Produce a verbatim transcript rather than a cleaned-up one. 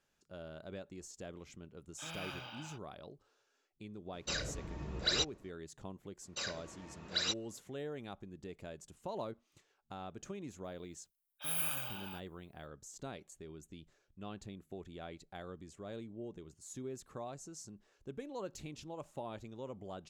uh, about the establishment of the State of Israel in the wake of the Second World War, with various conflicts and crises and wars flaring up in the decades to follow uh, between Israelis and the neighbouring Arab states. There was the nineteen forty-eight Arab-Israeli War, there was the Suez Crisis, and there'd been a lot of tension, a lot of fighting, a lot of bloodshed